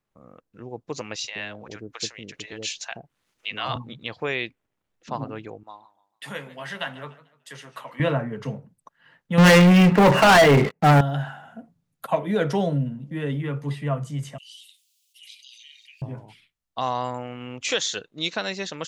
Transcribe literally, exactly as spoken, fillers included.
嗯，如果不怎么对，咸，我就我就不吃米，就直不吃你的这接吃菜。个菜。你呢？你啊，你会放很多油吗？对，我是感觉就是口越来越重，因为做菜，呃，口越重越越不需要技巧。哦，嗯，确实，你看那些什么